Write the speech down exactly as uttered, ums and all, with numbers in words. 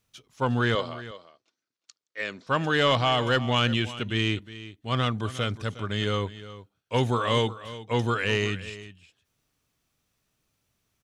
from Rioja. And from Rioja, red wine used to be one hundred percent Tempranillo, over oaked, over aged.